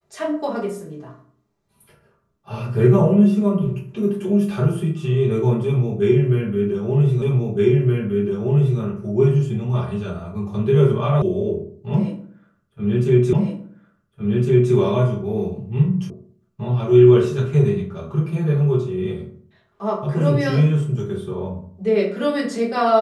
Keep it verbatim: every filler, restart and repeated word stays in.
참고하겠습니다. 아, 내가 오는 시간도 그때그때 조금씩 다를 수 있지. 내가 언제 뭐 매일매일 매, 내가 오는 시간에 뭐 매일매일 매, 내가 오는 시간을 보고해 줄 수 있는 건 아니잖아. 그럼 건드려 좀 알아고, 어? 네. 좀 일찍 일찍, 네. 좀 일찍 일찍 와가지고, 응? 어, 하루 일과를 시작해야 되니까. 그렇게 해야 되는 거지. 아, 앞으로 좀 그러면, 주의해줬으면 좋겠어. 네, 그러면 제가